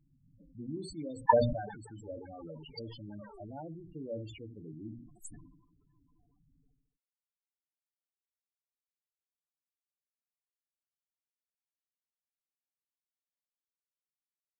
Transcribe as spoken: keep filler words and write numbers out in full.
The U C S Best Practices webinar registration link allows you to register for the week.